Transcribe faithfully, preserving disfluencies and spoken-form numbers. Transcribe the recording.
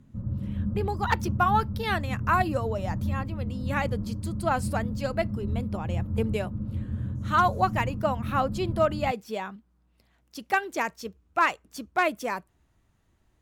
你莫讲啊，一包我囝呢，哎呦喂啊，听这么厉害，就一撮撮酸椒要贵免大粒，对不对？好，我甲你讲，孝俊多你爱食，一工食一摆，一摆食